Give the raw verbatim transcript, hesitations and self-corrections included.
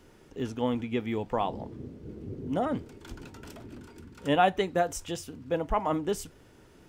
is going to give you a problem. None. And I think that's just been a problem. I mean, this